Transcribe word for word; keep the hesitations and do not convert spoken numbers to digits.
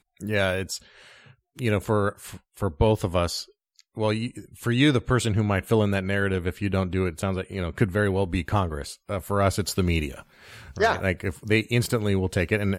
Yeah, it's, you know, for for both of us, well, you, for you, the person who might fill in that narrative if you don't do it, it sounds like, you know, could very well be Congress. Uh, for us, it's the media. Right? Yeah. Like if they instantly will take it. And